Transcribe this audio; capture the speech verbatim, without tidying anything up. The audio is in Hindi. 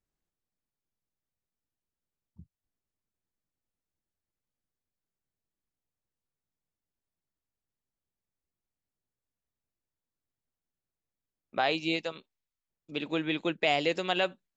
भाई ये तो बिल्कुल बिल्कुल, पहले तो मतलब